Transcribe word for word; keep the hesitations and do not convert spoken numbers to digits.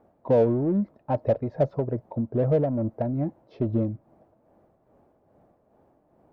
Goa'uld aterriza sobre el complejo de la montaña Cheyenne.